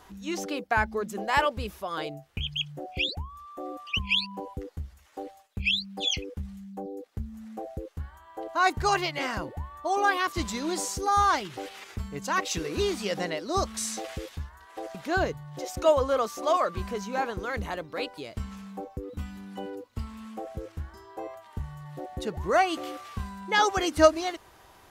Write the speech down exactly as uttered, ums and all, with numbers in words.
You skate backwards and that'll be fine. I've got it now. All I have to do is slide. It's actually easier than it looks. Good. Just go a little slower because you haven't learned how to brake yet. To brake? Nobody told me anything.